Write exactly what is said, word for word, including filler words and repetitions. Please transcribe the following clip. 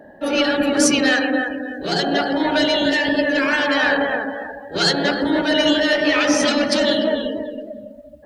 في أنفسنا وأن نقوم لله تعالى وأن نقوم لله عز وجل